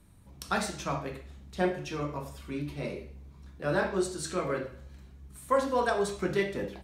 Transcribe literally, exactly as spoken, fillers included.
isotropic temperature of three K. Now that was discovered, first of all, that was predicted.